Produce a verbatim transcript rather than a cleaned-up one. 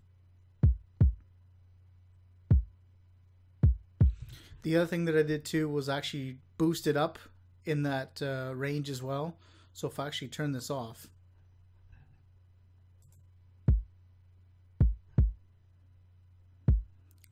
The other thing that I did too was actually boost it up in that uh, range as well. So if I actually turn this off,